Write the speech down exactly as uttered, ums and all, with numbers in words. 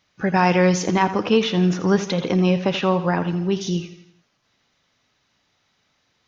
Providers and applications listed in the official routing wiki.